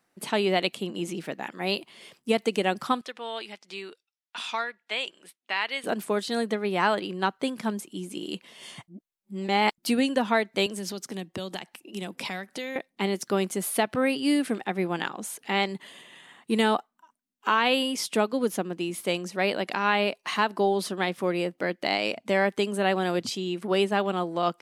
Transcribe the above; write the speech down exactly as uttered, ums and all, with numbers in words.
tell you that it came easy for them, right? You have to get uncomfortable. You have to do hard things. That is unfortunately the reality. Nothing comes easy. Doing the hard things is what's going to build that, you know, character, and it's going to separate you from everyone else. And, you know, I struggle with some of these things, right? Like I have goals for my fortieth birthday. There are things that I want to achieve, ways I want to look.